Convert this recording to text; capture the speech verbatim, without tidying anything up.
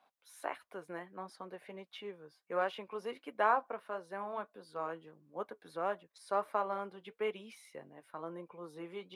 certas, né, não são definitivas. Eu acho inclusive que dá para fazer um episódio, um outro episódio, só falando de perícia, né, falando inclusive de